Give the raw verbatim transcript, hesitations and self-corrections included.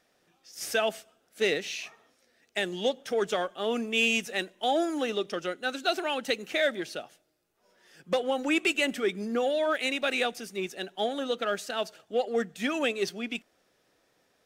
selfish and look towards our own needs and only look towards our... Now, there's nothing wrong with taking care of yourself. But when we begin to ignore anybody else's needs and only look at ourselves, what we're doing is we become